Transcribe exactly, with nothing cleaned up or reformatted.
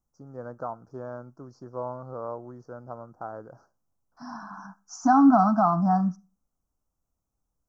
经典的港片，杜琪峰和吴宇森他们拍的。香港的港片